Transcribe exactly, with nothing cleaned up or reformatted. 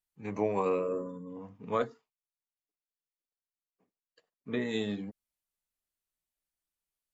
Mais bon, euh, ouais. Mais